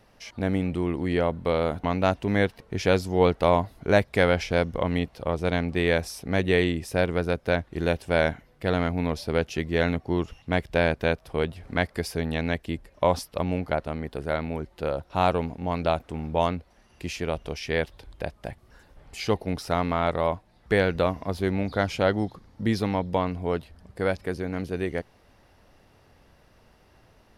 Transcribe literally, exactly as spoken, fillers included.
nem indul újabb mandátumért, és ez volt a legkevesebb, amit az er em dé es megyei szervezete, illetve Kelemen-Hunor szövetségi elnök úr megtehetett, hogy megköszönje nekik azt a munkát, amit az elmúlt három mandátumban Kisiratosért tettek. Sokunk számára példa az ő munkásságuk. Bízom abban, hogy a következő nemzedékek